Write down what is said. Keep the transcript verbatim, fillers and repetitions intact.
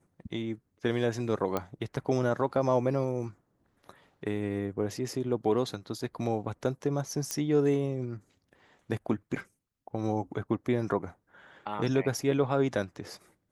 y termina siendo roca. Y esta es como una roca más o menos, eh, por así decirlo, porosa, entonces es como bastante más sencillo de, de esculpir, como esculpir en roca. Ah, Es lo que ok. hacían los habitantes.